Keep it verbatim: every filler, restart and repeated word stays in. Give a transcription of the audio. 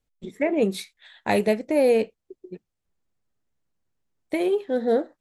Diferente. Aí deve ter. Tem, aham.